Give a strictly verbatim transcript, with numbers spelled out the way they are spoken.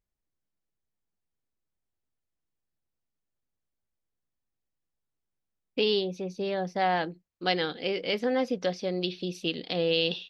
Sí, sí, sí, o sea, bueno, e- es una situación difícil. Eh,